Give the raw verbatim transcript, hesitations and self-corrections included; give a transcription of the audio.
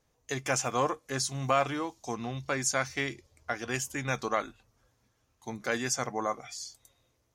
El Cazador es un barrio con un paisaje agreste y natural, con calles arboladas.